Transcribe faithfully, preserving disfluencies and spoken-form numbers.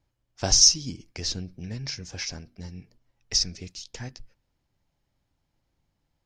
Was Sie gesunden Menschenverstand nennen, ist in Wirklichkeit